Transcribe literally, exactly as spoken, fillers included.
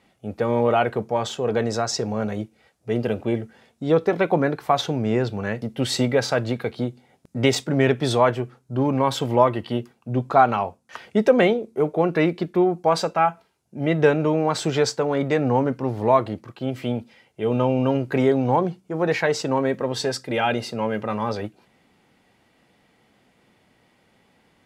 Então é um horário que eu posso organizar a semana aí, bem tranquilo. E eu te recomendo que faça o mesmo, né? Que tu siga essa dica aqui desse primeiro episódio do nosso vlog aqui do canal. E também eu conto aí que tu possa estar tá me dando uma sugestão aí de nome pro vlog, porque enfim, eu não, não criei um nome, eu vou deixar esse nome aí para vocês criarem esse nome para nós aí.